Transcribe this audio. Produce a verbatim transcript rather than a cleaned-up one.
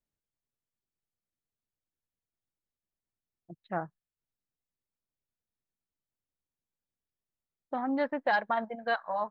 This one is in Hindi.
अच्छा। तो हम जैसे चार पांच दिन का ऑफ